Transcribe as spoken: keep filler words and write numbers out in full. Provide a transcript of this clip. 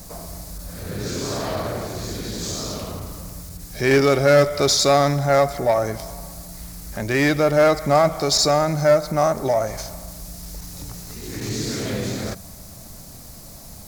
He that hath the Son hath life, and he that hath not the Son hath not life.